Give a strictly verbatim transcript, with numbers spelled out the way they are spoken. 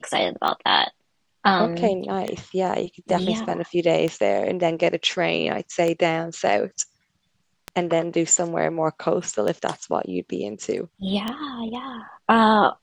excited about that. Um, Okay, nice. Yeah, you could definitely yeah, spend a few days there and then get a train, I'd say, down south and then do somewhere more coastal if that's what you'd be into. yeah, yeah. Uh,